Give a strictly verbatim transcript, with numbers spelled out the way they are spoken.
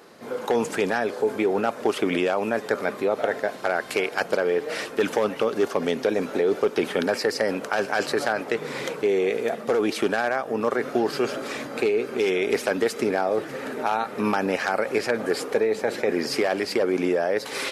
Con FENALCO vio una posibilidad, una alternativa para que, para que a través del Fondo de Fomento del Empleo y Protección al, cesen, al, al Cesante eh, provisionara unos recursos que eh, están destinados a manejar esas destrezas gerenciales y habilidades